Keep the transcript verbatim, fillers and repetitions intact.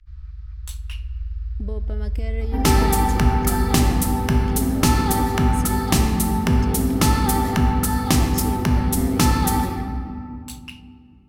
Bor pa Makerere